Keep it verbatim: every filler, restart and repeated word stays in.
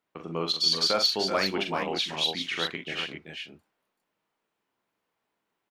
of the most of the successful, successful language models for speech recognition. recognition.